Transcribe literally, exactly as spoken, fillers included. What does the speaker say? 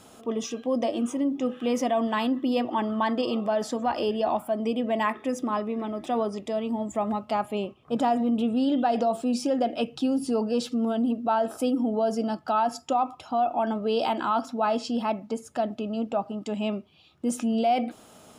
Police report the incident took place around nine p m on Monday in Versova area of Andheri when actress Malvi Malhotra was returning home from her cafe. It has been revealed by the official that accused Yogesh Manipal Singh, who was in a car, stopped her on her way and asked why she had discontinued talking to him. This led